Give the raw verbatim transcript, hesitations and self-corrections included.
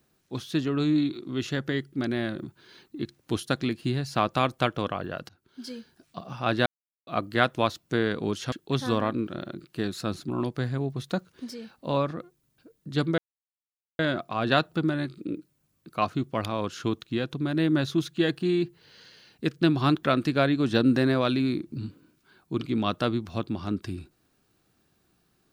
उससे जुड़ी विषय पे एक मैंने एक पुस्तक लिखी है, सातार तट और आज़ाद। जी आज़ाद अज्ञातवास पे ओरछा उस हाँ। दौरान के संस्मरणों पे है वो पुस्तक। जी। और जब मैं आज़ाद पे मैंने काफ़ी पढ़ा और शोध किया तो मैंने महसूस किया कि इतने महान क्रांतिकारी को जन्म देने वाली उनकी माता भी बहुत महान थी।